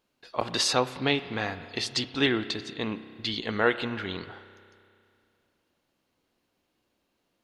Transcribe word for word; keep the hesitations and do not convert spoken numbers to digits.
of the self-made man is deeply rooted in the American dream.